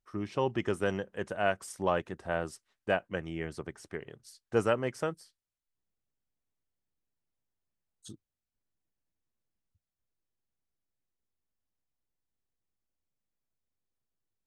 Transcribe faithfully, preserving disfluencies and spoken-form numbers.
crucial because then it acts like it has that many years of experience. Does that make sense?